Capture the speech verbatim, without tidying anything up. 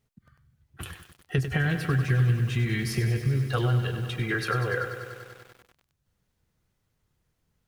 His parents were German Jews who had moved to London two years earlier.